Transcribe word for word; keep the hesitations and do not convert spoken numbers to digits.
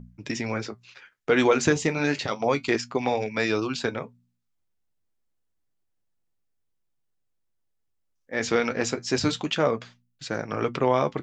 Tantísimo eso. Pero igual ustedes tienen el chamoy, que es como medio dulce, ¿no? Eso, eso, eso he escuchado. O sea, no lo he probado